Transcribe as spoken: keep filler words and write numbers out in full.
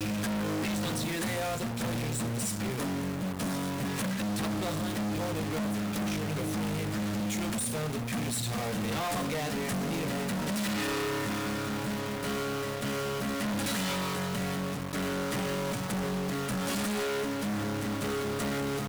These ones here, they are the pleasures of the spirit. Tucked behind the photograph, pictured in a frame. Troops found the purest heart, they all gathered near.